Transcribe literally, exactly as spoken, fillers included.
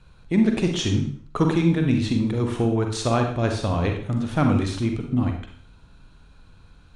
In the kitchen, cooking and eating go forward side by side and the family sleep at night.